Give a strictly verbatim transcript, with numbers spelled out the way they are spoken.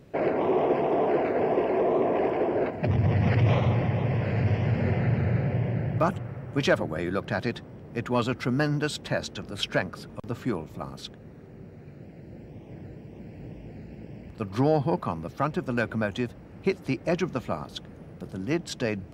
But, whichever way you looked at it, it was a tremendous test of the strength of the fuel flask. The draw hook on the front of the locomotive hit the edge of the flask, but the lid stayed